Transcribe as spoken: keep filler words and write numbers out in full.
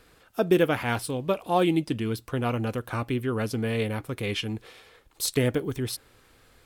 A bit of a hassle, but all you need to do is print out another copy of your resume and application, stamp it with your